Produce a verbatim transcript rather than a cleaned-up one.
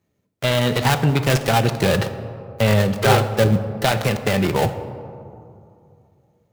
And it happened because God is good, and God, God can't stand evil.